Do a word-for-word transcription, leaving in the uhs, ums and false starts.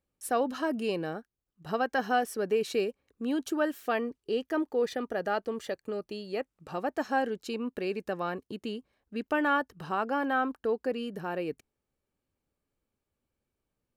सौभाग्येन, भवतः स्वदेशे mutual fund एकं कोषं प्रदातुं शक्नोति यत् भवतः रुचिं प्रेरितवान् इति विपणात् भागानां टोकरी धारयति।